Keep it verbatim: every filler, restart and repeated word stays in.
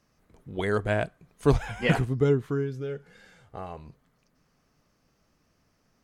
werebat, for lack yeah. of a better phrase there. Um,